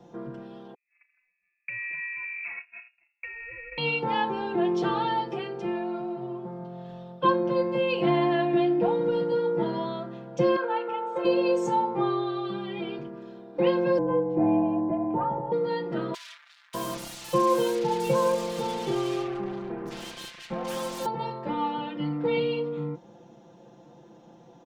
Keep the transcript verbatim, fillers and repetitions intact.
Never a child can do. Up in the air and over the wall, till I can see so wide. Rivers and trees and cattle and all, falling from your on the garden green.